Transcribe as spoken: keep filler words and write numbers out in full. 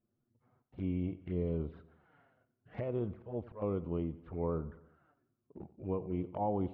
He is headed full-throatedly toward what we always